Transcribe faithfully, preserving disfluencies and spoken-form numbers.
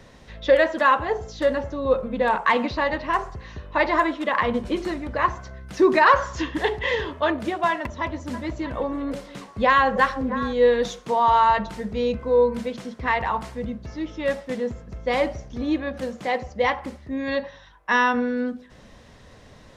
Schön, dass du da bist. Schön, dass du wieder eingeschaltet hast. Heute habe ich wieder einen Interviewgast zu Gast und wir wollen uns heute so ein bisschen um ja, Sachen wie Sport, Bewegung, Wichtigkeit auch für die Psyche, für das Selbstliebe, für das Selbstwertgefühl ähm,